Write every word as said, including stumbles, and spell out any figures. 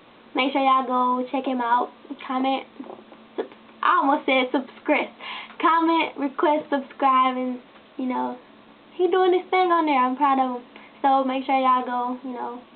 Make sure y'all go check him out. Comment. I almost said subscribe. Comment, request, subscribe, and, you know, he doing his thing on there. I'm proud of him. So make sure y'all go, you know,